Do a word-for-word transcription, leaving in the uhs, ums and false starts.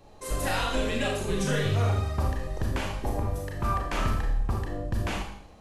Somehow living up to a dream.